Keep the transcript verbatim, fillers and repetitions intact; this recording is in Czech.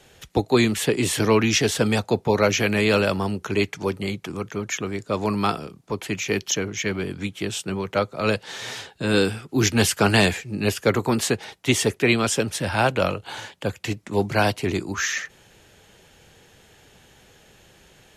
Spokojím se i s rolí, že jsem jako poražený, ale já mám klid od něj, od toho člověka. On má pocit, že je třeba, že je vítěz nebo tak, ale uh, už dneska ne. Dneska dokonce ty, se kterýma jsem se hádal, tak ty obrátili už.